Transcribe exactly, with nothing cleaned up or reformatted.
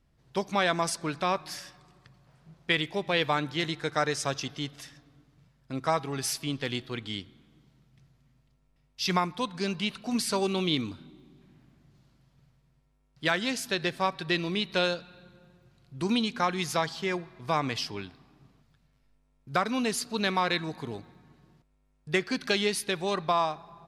Tocmai am ascultat pericopa evanghelică care s-a citit în cadrul Sfintei Liturghii. Și m-am tot gândit cum să o numim. Ea este, de fapt, denumită Duminica lui Zaheu Vameșul. Dar nu ne spune mare lucru, decât că este vorba